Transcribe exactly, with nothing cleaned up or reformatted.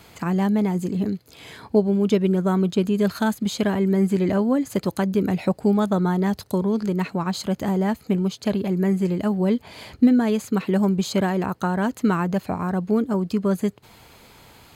على منازلهم. وبموجب النظام الجديد الخاص بشراء المنزل الأول ستقدم الحكومة ضمانات قروض لنحو عشرة آلاف من مشتري المنزل الأول، مما يسمح لهم بشراء العقارات مع دفع عربون أو ديبوزيت